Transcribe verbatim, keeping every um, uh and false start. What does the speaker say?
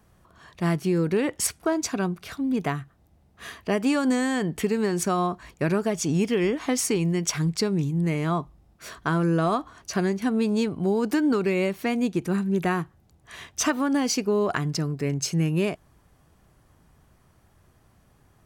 라디오를 습관처럼 켭니다. 라디오는 들으면서 여러 가지 일을 할 수 있는 장점이 있네요. 아울러 저는 현미님 모든 노래의 팬이기도 합니다. 차분하시고 안정된 진행에